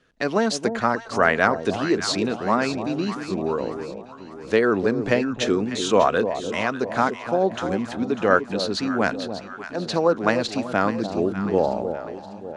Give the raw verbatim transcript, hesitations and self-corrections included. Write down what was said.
At last the cock cried out that he had seen it lying beneath the world. There Limpang Tung sought it, and the cock called to him through the darkness as he went, until at last he found the golden ball.